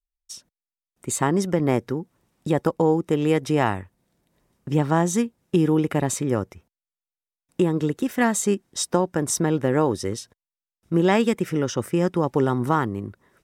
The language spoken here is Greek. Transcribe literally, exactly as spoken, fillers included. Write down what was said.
της Άννης Μπενέτου για το ο τελεία τζι άρ. Διαβάζει η Ρούλη Καρασιλιώτη. Η αγγλική φράση «Stop and smell the roses» μιλάει για τη φιλοσοφία του απολαμβάνειν,